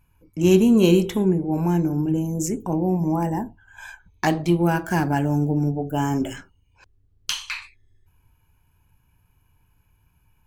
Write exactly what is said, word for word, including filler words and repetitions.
ly'erinnya erituumibwa omwana omulenzi oba omuwala addibwako abalongo mu Buganda.